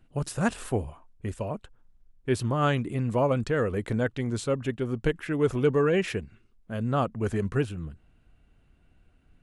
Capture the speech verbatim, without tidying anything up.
"What's that for?" he thought, his mind involuntarily connecting the subject of the picture with liberation, and not with imprisonment.